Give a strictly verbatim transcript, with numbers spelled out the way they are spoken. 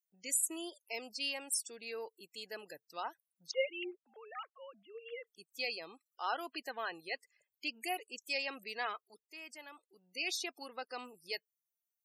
Disney M G M studio इतीदं गत्वा Jerry Monaco junior इत्ययम् आरोपितवान् यत् टिग्गर् इत्ययं विना उत्तेजनम् उद्देश्यपूर्वकं यत्